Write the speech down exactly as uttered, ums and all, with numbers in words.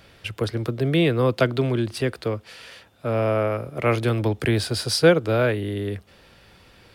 после пандемии, но так думали те, кто э, рожден был при СССР, да, и